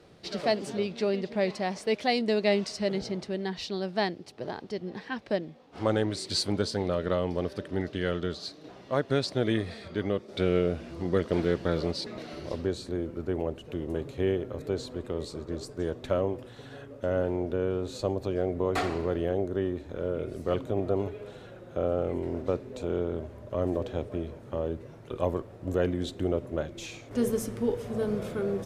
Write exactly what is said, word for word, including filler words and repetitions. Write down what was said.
Defence League joined the protest. They claimed they were going to turn it into a national event, but that didn't happen. My name is Jaswinder Singh Nagra. I'm one of the community elders. I personally did not uh, welcome their presence. Obviously, they wanted to make hay of this because it is their town, and uh, some of the young boys who were very angry uh, welcomed them, um, but uh, I'm not happy. I, our values do not match. Does the support for them from